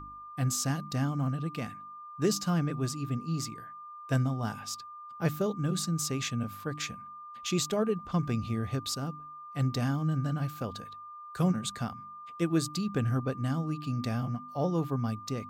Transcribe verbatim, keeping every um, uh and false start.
and sat down on it again. This time it was even easier than the last. I felt no sensation of friction. She started pumping here, hips up and down, and then I felt it. Connor's cum. It was deep in her but now leaking down all over my dick